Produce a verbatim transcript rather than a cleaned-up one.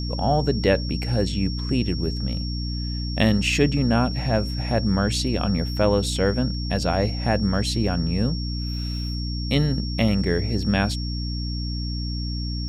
all the debt because you pleaded with me. And should you not have had mercy on your fellow servant, as I had mercy on you?" In anger, his master